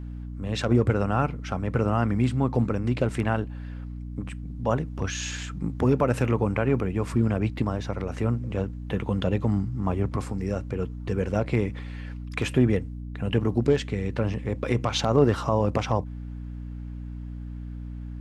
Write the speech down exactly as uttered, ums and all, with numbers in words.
me he sabido perdonar, o sea, me he perdonado a mí mismo y comprendí que al final, vale, pues puede parecer lo contrario, pero yo fui una víctima de esa relación, ya te lo contaré con mayor profundidad, pero de verdad que, que estoy bien, que no te preocupes, que he, trans- he, he pasado, he dejado, he pasado